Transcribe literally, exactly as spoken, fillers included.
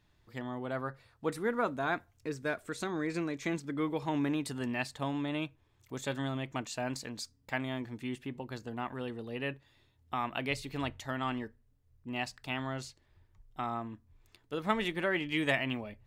camera or whatever. What's weird about that is that for some reason they changed the Google Home Mini to the Nest Home Mini, which doesn't really make much sense, and it's kind of going to confuse people because they're not really related. Um, I guess you can like turn on your Nest cameras, um, but the problem is you could already do that anyway.